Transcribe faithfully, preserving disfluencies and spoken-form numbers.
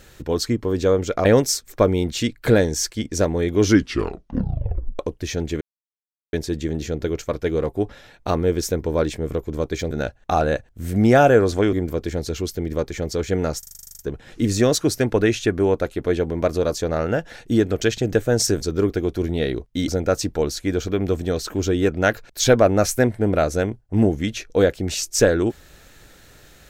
Polskiej powiedziałem, że mając w pamięci klęski za mojego życia od tysiąc dziewięćset dziewięćdziesiątego czwartego roku, a my występowaliśmy w roku dwa tysiące, ale w miarę rozwoju w dwa tysiące szóstym i dwa tysiące osiemnastym. I w związku z tym podejście było takie, powiedziałbym, bardzo racjonalne i jednocześnie defensywne do tego turnieju i prezentacji polskiej. Doszedłem do wniosku, że jednak trzeba następnym razem mówić o jakimś celu.